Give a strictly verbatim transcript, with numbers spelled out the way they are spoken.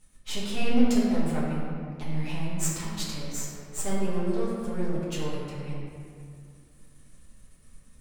She came and took them from him, and her hands touched his, sending a little thrill of joy through him.